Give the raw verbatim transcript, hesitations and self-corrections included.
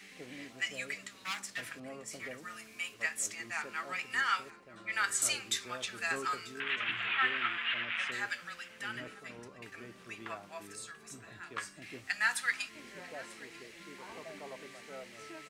that you can do lots of different things here to really make that stand out. Now, right now, you're not seeing too much of that on the you haven't really done anything to make them leap up off the surface of the house. And that's where he...